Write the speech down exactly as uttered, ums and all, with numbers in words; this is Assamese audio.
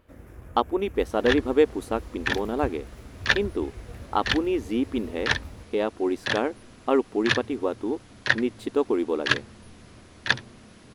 আপুনি পেছাদাৰীভাৱে পোছাক পিন্ধিব নালাগে, কিন্তু আপুনি যি পিন্ধে সেয়া পৰিষ্কাৰ আৰু পৰিপাটি হোৱাটো নিশ্চিত কৰিব লাগে।